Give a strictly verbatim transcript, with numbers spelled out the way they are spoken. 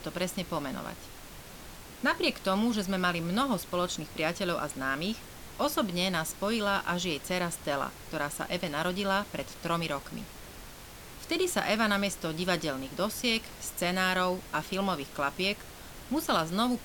to presne pomenovať. Napriek tomu, že sme mali mnoho spoločných priateľov a známych, osobne nás spojila až jej dcéra Stella, ktorá sa Eve narodila pred tromi rokmi. Vtedy sa Eva namiesto divadelných dosiek, scenárov a filmových klapiek musela znovu